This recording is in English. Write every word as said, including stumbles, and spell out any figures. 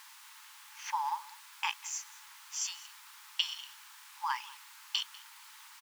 four X C A Y A.